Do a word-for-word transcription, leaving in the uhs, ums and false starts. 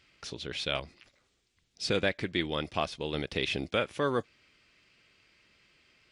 pixels or so. So that could be one possible limitation. But for